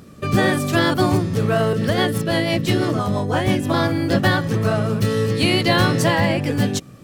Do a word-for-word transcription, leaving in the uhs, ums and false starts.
Let's travel the road less paved. You'll always wonder about the road you don't take and the